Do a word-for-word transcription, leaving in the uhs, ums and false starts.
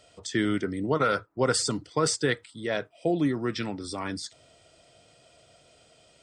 I mean, what a what a simplistic yet wholly original design scheme.